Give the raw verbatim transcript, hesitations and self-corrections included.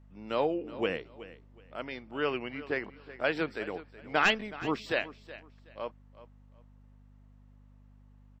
No, no way. way. I mean, really, when you take them, I shouldn't say no, ninety percent of